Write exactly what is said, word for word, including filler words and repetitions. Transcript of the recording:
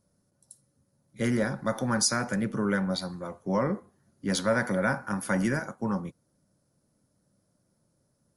Ella va començar a tenir problemes amb l'alcohol i es va declarar en fallida econòmica.